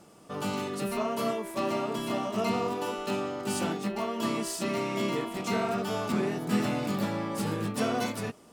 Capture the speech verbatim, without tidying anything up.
So follow, follow, follow the signs you only see if you travel with me.